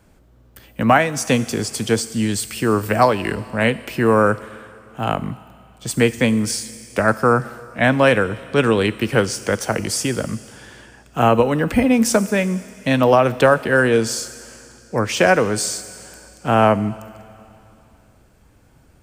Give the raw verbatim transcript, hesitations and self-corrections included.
And my instinct is to just use pure value, right? Pure, um, just make things darker and lighter, literally, because that's how you see them. Uh, but when you're painting something in a lot of dark areas or shadows, um,